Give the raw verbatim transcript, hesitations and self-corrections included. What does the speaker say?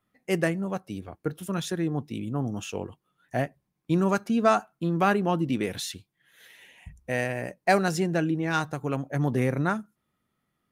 ed è innovativa per tutta una serie di motivi, non uno solo. È innovativa in vari modi diversi. Eh, è un'azienda allineata con la, è moderna,